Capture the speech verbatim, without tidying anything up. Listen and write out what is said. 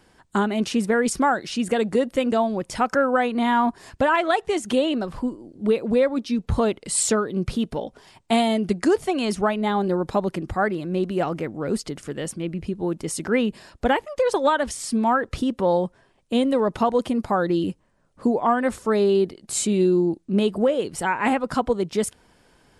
Um, and she's very smart. She's got a good thing going with Tucker right now. But I like this game of who, where, where would you put certain people? And the good thing is right now in the Republican Party, and maybe I'll get roasted for this, maybe people would disagree, but I think there's a lot of smart people in the Republican Party who aren't afraid to make waves. I, I have a couple that just